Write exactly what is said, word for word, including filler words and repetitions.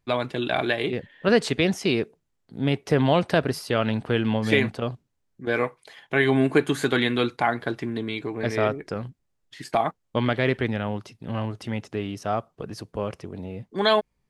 davanti a a lei. Sì. Però se ci pensi, mette molta pressione in quel Sì, momento. vero? Perché comunque tu stai togliendo il tank al team nemico, quindi Esatto. ci sta. O magari prendi una, ulti- una ultimate dei sap, dei supporti, quindi... Una